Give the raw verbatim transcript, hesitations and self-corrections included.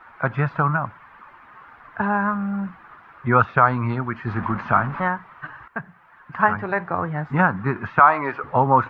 I just don't know. Um, You're sighing here, which is a good sign. Yeah. Time sighing. to let go, yes. Yeah, the sighing is almost